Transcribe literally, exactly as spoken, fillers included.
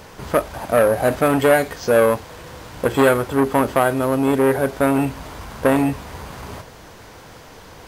or headphone jack. So if you have a three point five millimeter headphone thing,